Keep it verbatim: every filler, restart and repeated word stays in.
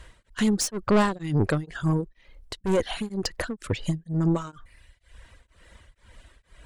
I am so glad I am going home, to be at hand to comfort him and Mamma.